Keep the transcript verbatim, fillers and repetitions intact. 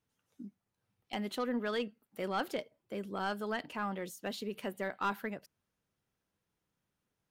and the children really, they loved it. They love the Lent calendars, especially because they're offering up